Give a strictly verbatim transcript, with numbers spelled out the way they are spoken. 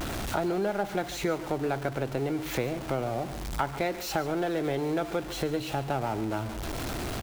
En una reflexió com la que pretenem fer, però, aquest segon element no pot ser deixat a banda.